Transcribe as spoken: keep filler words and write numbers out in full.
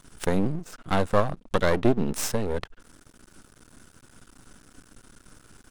things, I thought, but I didn't say it.